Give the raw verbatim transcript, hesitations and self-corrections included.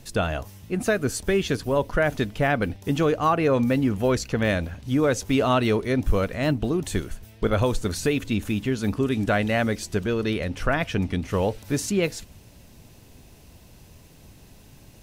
style. Inside the spacious, well-crafted cabin, enjoy audio menu voice command, U S B audio input, and Bluetooth. With a host of safety features including dynamic stability and traction control, the C X